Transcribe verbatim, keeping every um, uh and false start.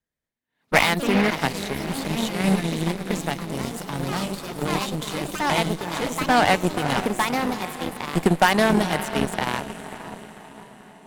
for answering your questions and sharing your unique perspectives on life, relationships, and just about everything else. You can find it on the Headspace app. You can find it on the Headspace app.